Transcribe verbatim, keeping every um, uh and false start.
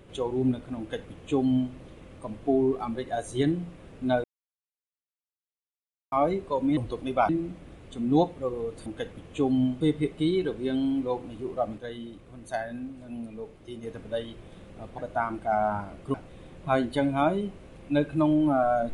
ចូលរួមនៅក្នុងកិច្ចប្រជុំកម្ពុជាអាមេរិកអាស៊ាននៅហើយក៏មានបន្ទុកនេះបាទជំនួបក្នុងកិច្ចប្រជុំភាគីរវាងលោកនាយករដ្ឋមន្ត្រីហ៊ុនសែននិងលោកទីនាយកបដីតាមការគ្រប់ហើយអញ្ចឹងហើយនៅក្នុង